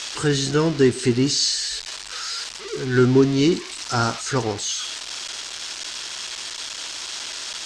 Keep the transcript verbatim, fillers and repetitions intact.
président des Felices Le Monnier à Florence.